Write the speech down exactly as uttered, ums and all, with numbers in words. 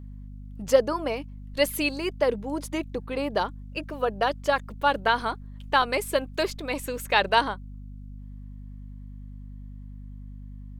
ਜਦੋਂ ਮੈਂ ਰਸੀਲੇ ਤਰਬੂਜ ਦੇ ਟੁਕੜੇ ਦਾ ਇੱਕ ਵੱਡਾ ਚੱਕ ਭਰਦਾ ਹਾਂ ਤਾਂ ਮੈਂ ਸੰਤੁਸ਼ਟ ਮਹਿਸੂਸ ਕਰਦਾ ਹਾਂ।